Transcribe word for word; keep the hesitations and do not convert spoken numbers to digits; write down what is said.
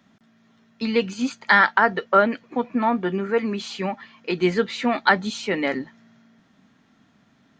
Il existe un add-on contenant de nouvelles missions et des options additionnelles.